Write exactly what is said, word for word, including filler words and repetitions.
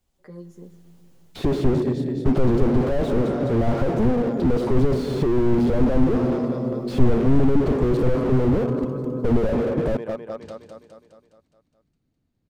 ¿Qué dices? Sí, sí, sí, sí. Entonces, en mi caso, relájate, las cosas eh, se van dando. Si en algún momento puedes estar con ella, pues mira, mira, mira, mira, mira, mira, mira, mira.